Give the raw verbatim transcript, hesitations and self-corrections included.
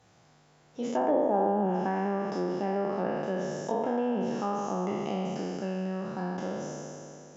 He started selling Rhino to fellow collectors, opening his house on weekends to perennial hunters.